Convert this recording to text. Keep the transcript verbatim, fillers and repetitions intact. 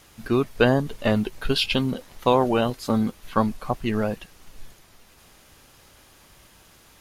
Gudband and Christian Thorvaldsen from Copyright.